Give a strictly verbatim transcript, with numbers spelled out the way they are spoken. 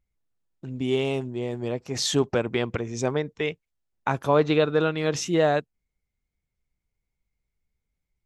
Bien, bien, mira que súper bien. Precisamente acabo de llegar de la universidad